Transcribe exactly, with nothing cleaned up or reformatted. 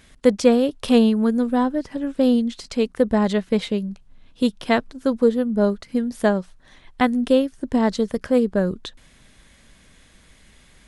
The day came when the rabbit had arranged to take the badger fishing. He kept the wooden boat himself, and gave the badger the clay boat.